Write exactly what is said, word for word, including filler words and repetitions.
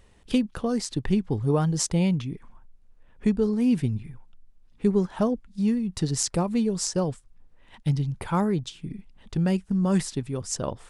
Keep close to people who understand you, who believe in you, who will help you to discover yourself and encourage you to make the most of yourself.